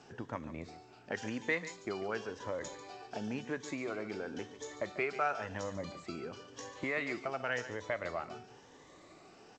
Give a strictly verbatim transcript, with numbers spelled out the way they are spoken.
to companies. At VPay, your voice is heard. I meet with C E O regularly. At PayPal, I never met the C E O. Here you collaborate with everyone.